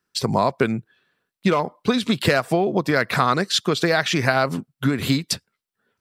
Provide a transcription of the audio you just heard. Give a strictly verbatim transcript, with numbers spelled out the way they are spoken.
them up. And, you know, please be careful with the Iconics because they actually have good heat.